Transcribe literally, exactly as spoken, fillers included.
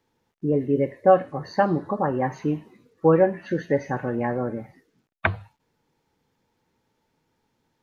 y el director Osamu Kobayashi fueron sus desarrolladores.